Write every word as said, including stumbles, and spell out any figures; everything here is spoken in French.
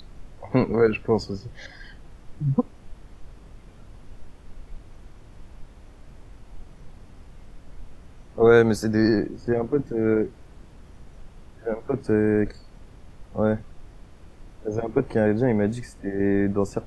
Ouais, je pense aussi. Ouais, mais c'est des, c'est un pote, euh, c'est un pote, euh, qui- ouais. C'est un pote qui a déjà, il m'a dit que c'était dans certains